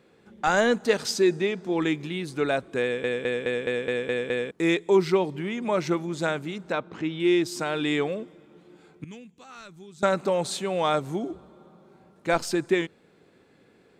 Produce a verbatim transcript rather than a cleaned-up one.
à intercéder pour l'Église de la terre. Et aujourd'hui, moi, je vous invite à prier Saint Léon, non pas à vos intentions à vous, car c'était